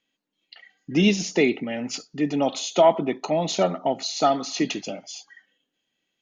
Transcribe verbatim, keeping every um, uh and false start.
These statements did not stop the concern of some citizens.